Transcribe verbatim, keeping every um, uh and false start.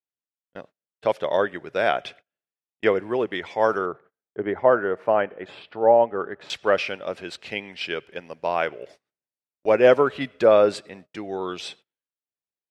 Now, tough to argue with that. You know, it'd really be harder, it'd be harder to find a stronger expression of his kingship in the Bible. Whatever he does endures